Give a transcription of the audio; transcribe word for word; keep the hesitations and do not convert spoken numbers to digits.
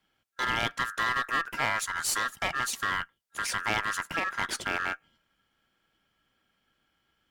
The lack of data could cause an unsafe atmosphere for survivors of complex trauma.